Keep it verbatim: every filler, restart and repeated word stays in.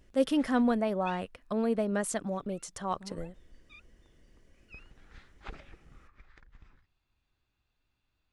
They can come when they like, only they mustn't want me to talk to them.